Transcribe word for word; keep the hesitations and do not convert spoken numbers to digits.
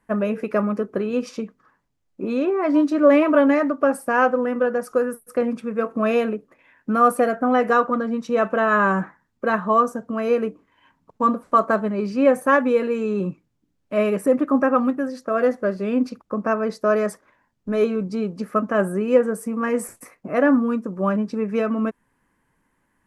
também fica muito triste. E a gente lembra, né, do passado, lembra das coisas que a gente viveu com ele. Nossa, era tão legal quando a gente ia para para a roça com ele, quando faltava energia, sabe? Ele é, sempre contava muitas histórias para gente, contava histórias meio de, de fantasias, assim, mas era muito bom. A gente vivia momentos.